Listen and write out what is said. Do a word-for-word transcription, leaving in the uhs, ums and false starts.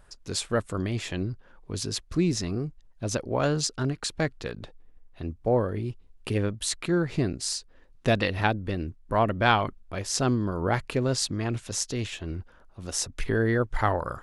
This reformation was as pleasing as it was unexpected, and Borri gave obscure hints that it had been brought about by some miraculous manifestation of a superior power.